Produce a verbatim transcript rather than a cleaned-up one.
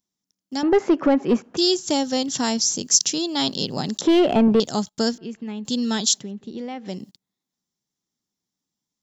Number sequence is T seven five six three nine eight one K and date of birth is nineteen March twenty eleven.